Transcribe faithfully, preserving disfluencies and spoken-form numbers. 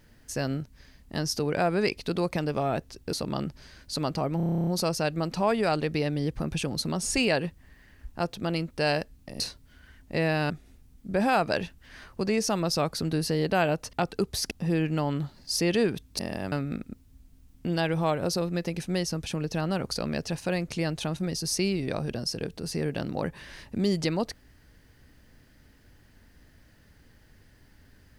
Sen en stor övervikt, och då kan det vara ett som man som man tar. Hon sa så här, man tar ju aldrig B M I på en person som man ser att man inte eh, behöver. Och det är samma sak som du säger där, att att uppskatta hur någon ser ut. Eh, när du har, alltså om jag tänker för mig som personlig tränare också, om jag träffar en klient framför mig så ser ju jag hur den ser ut och ser hur den mår. Midjemått